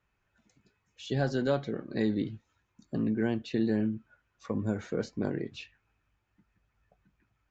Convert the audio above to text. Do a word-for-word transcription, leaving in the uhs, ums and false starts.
She has a daughter, Avi, and grandchildren from her first marriage.